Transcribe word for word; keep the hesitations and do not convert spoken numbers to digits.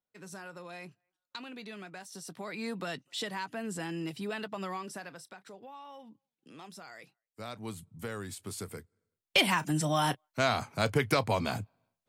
Get this out of the way. I'm going to be doing my best to support you, but shit happens, and if you end up on the wrong side of a spectral wall, I'm sorry. That was very specific. It happens a lot. Ah, I picked up on that.